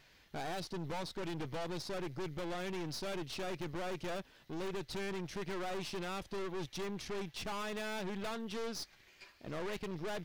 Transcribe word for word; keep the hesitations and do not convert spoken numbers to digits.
Uh, Aston Boss got into bother, so did Good Baloney, and so did Shaker Breaker. Leader turning Trickeration. After it was Gem Tree China, who lunges, and I reckon grab